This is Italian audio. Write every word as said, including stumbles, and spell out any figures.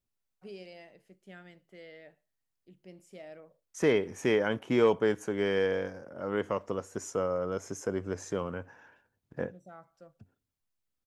avere effettivamente il pensiero. Sì, sì, anch'io penso che avrei fatto la stessa, la stessa riflessione. Eh, Esatto.